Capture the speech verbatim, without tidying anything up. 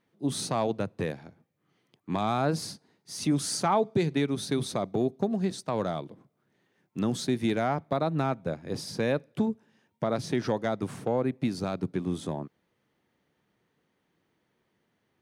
o sal da terra. Mas, se o sal perder o seu sabor, como restaurá-lo? Não servirá para nada, exceto para ser jogado fora e pisado pelos homens.